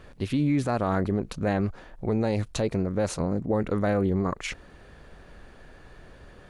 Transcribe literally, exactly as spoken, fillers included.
If you use that argument to them when they have taken the vessel, it won't avail you much.